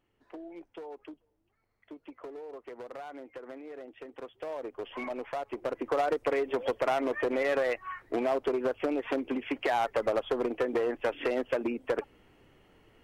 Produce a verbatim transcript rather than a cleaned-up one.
Punto tu, tutti coloro che vorranno intervenire in centro storico su manufatti di particolare pregio potranno ottenere un'autorizzazione semplificata dalla sovrintendenza senza l'iter